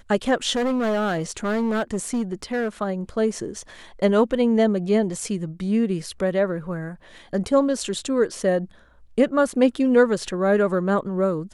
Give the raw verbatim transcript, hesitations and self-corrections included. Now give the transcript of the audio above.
I kept shutting my eyes, trying not to see the terrifying places, and opening them again to see the beauty spread everywhere, until Mister Stewart said, "It must make you nervous to ride over mountain roads.